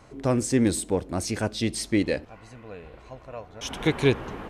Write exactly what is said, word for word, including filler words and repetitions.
таныс емес спорт насихатшы жетіспейді. Үштікке кіреді.